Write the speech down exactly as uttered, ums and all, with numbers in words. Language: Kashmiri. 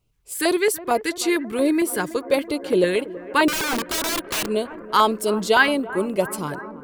سروسہِ پتہٕ چھِ برٛونٛہمہِ صفہٕ پٮ۪ٹھٕ کھلٲڑۍ پنٛنہِ مُقرر کرنہٕ آمژن جاین کُن گژھان۔